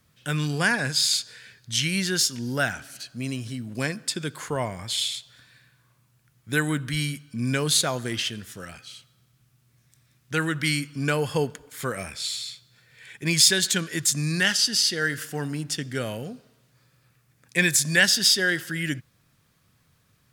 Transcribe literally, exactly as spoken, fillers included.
Unless Jesus left, meaning he went to the cross, there would be no salvation for us. There would be no hope for us. And he says to him, it's necessary for me to go, and it's necessary for you to